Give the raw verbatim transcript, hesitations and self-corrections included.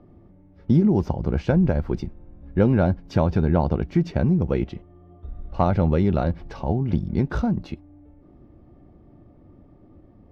一路走到了山寨附近，仍然悄悄地绕到了之前那个位置，爬上围栏朝里面看去。